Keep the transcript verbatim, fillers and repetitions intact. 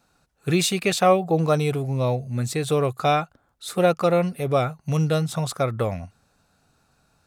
ऋषिकेशआव गंगानि रुगुङाव मोनसे जर'खा चूड़ाकरण एबा मुंडन संस्कार दं।